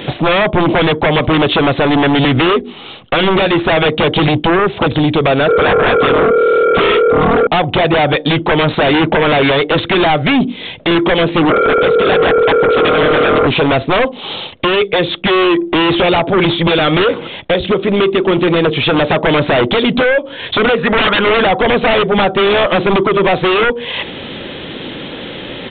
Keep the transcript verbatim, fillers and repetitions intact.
pour nous connaître comment peut mettre Massal même levé. On nous regarde ça avec Kilito, Fred Kilito Banat, pour la on a regardé avec lui comment ça y est, comment la y est, est-ce que la vie est commencé, est-ce que la vie a fonctionné prochaine maintenant, et est-ce que, et soit la police ou bien l'armée, est-ce que film mettez conteneur dans ce prochaine maintenant, comment ça y est. Kilito, je voulais dire, avec nous là, comment ça y est pour matin, ensemble de côté passé,